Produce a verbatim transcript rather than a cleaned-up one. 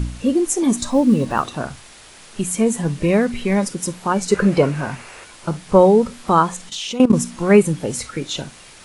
Higginson has told me about her. He says her bare appearance would suffice to condemn her. A bold, fast, shameless, brazen-faced creature,